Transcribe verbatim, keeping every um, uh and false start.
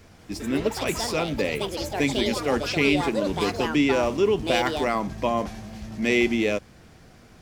And it looks like Sunday, things are going to start changing a little bit. There'll be a little background bump, maybe a